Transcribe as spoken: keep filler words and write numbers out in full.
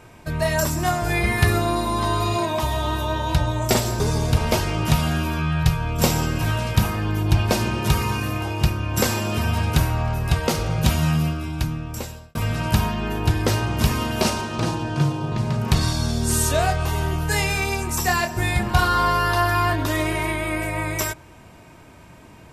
There's no you. Certain things that remind me